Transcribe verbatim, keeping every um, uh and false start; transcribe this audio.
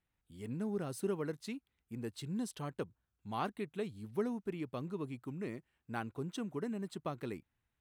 என்ன ஒரு அசுர வளர்ச்சி! இந்த சின்ன ஸ்டார்ட் அப் மார்கெட்ல இவ்வளவு பெரிய பங்கு வகிக்கும்னு நான் கொஞ்சம் கூட நனைச்சு பாக்கலை.